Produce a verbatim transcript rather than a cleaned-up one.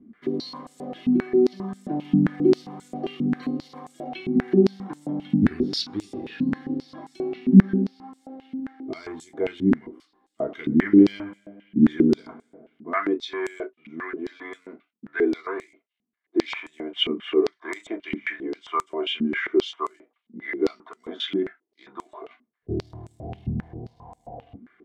Айзек Азимов. Академия и Земля. Памяти Джуди Лин Дель Рей. тысяча девятьсот сорок третий — тысяча девятьсот восемьдесят шестой. Гиганты мысли и духа.